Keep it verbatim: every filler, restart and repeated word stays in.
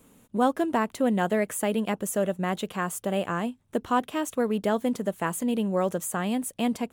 Welcome back to another exciting episode of Magicast dot A I, the podcast where we delve into the fascinating world of science and technology.